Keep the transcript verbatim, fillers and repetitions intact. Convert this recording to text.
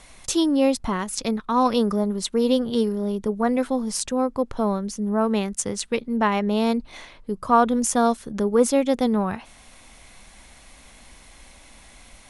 Fifteen years passed, and all England was reading eagerly the wonderful historical poems and romances written by a man who called himself the Wizard of the North.